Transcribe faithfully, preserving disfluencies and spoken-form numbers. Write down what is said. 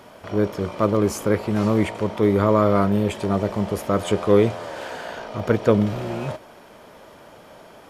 Padali strechy na nových športových halách a nie ešte na takomto starčekovi. A pritom